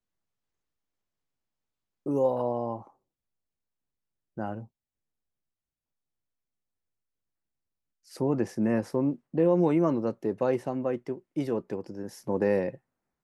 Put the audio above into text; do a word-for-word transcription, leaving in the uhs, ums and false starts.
うわー、なる。そうですね。それはもう今のだって倍、さんばいって以上ってことですので、